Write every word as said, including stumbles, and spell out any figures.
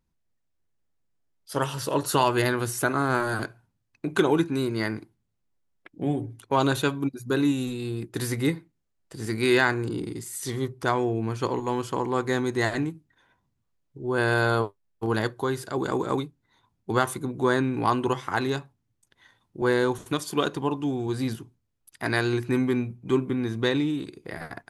صراحة سؤال صعب يعني، بس انا ممكن اقول اتنين يعني. قول. وانا شايف بالنسبة لي تريزيجيه. تريزيجيه يعني السي في بتاعه ما شاء الله ما شاء الله جامد يعني. و... ولعيب كويس قوي قوي قوي، وبيعرف يجيب جوان وعنده روح عالية. و... وفي نفس الوقت برضو زيزو. انا الاتنين بن... دول بالنسبة لي